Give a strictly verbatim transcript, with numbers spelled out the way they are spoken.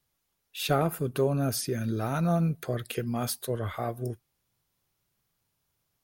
Ŝafo donas sian lanon, por ke mastro havu.